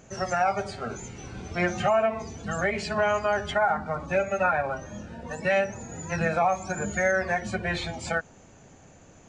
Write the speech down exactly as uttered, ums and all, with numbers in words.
From Abbotsford. We have taught them to race around our track on Denman Island, and then it is off to the fair and exhibition circuit.